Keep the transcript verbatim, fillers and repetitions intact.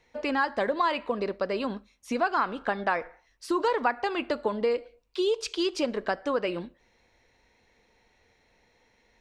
த்தினால் தடுமாறிக் கொண்டிருப்பதையும் சிவகாமி கண்டாள். சுகர் வட்டமிட்டு கொண்டு கீச் கீச் என்று கத்துவதையும்